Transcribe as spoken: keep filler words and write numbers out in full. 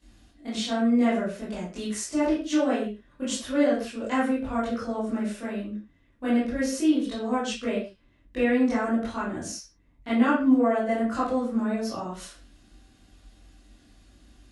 and shall never forget the ecstatic joy which thrilled through every particle of my frame when I perceived a large brig bearing down upon us, and not more than a couple of miles off.